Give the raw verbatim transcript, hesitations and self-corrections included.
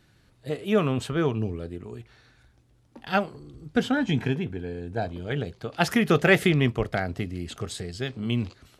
Eh, io non sapevo nulla di lui. È un personaggio incredibile, Dario, hai letto? Ha scritto tre film importanti di Scorsese, Min-